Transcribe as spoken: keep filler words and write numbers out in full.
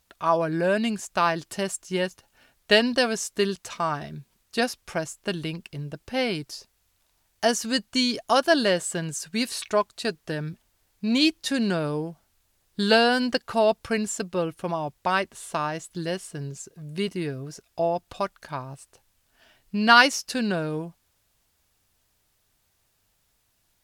our learning style test yet, then there is still time. Just press the link in the page. As with the other lessons, we've structured them. Need to know. Learn the core principle from our bite-sized lessons, videos or podcast. Nice to know.